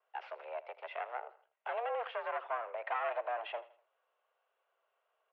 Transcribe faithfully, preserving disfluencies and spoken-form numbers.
הסובייטית לשעבר. אני מניח שזה נכון, בעיקר לגבי אנשים